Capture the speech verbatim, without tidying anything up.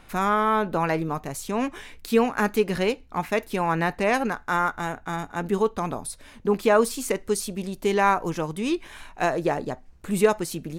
enfin, dans l'alimentation, qui ont intégré, en fait, qui ont en interne un, un, un, un bureau de tendance. Donc, il y a aussi cette possibilité-là aujourd'hui. Euh, il y a, il y a plusieurs possibilités.